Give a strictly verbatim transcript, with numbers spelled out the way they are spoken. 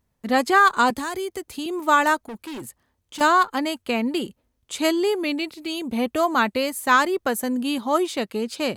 રજા આધારિત થીમવાળા કૂકીઝ, ચા અને કેન્ડી છેલ્લી મિનિટની ભેટો માટે સારી પસંદગી હોઈ શકે છે.